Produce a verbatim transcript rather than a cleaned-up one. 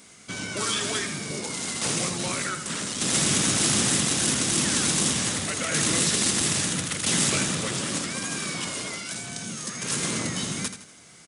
What are you waiting for? A one-liner? My diagnosis? Acute lead poisoning.